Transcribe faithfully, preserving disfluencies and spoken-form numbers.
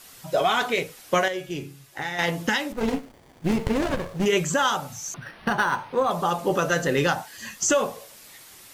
दबा के पढ़ाई की and thankfully we cleared the exams. वो अब आपको पता चलेगा। सो so,